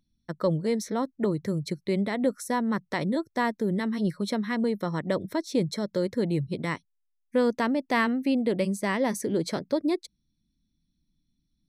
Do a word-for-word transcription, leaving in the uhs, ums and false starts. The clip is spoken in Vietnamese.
Cổng game slot đổi thưởng trực tuyến đã được ra mặt tại nước ta từ năm hai nghìn không trăm hai mươi và hoạt động phát triển cho tới thời điểm hiện đại. R tám mươi tám Win được đánh giá là sự lựa chọn tốt nhất